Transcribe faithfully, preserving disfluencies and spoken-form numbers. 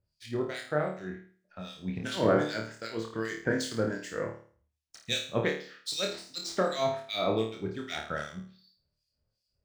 your background, or uh, we can just No, I, go. I, that was great. Thanks for that intro. Yeah. Okay. So let's let's start off uh, a little bit with your background.